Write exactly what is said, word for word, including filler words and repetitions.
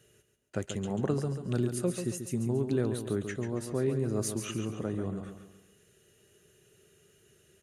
Таким образом, налицо все стимулы для устойчивого освоения засушливых районов.